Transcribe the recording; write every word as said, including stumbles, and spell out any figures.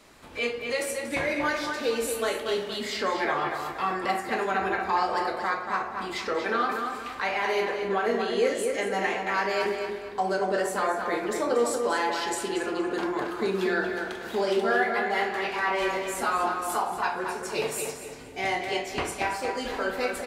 It, this very much tastes like a beef stroganoff. Um, that's kind of what I'm going to call it, like a crock pot beef stroganoff. I added one of these, and then I added a little bit of sour cream, just a little splash, just to give it a little bit more creamier flavor. And then I added some salt and pepper to taste, and it tastes absolutely perfect.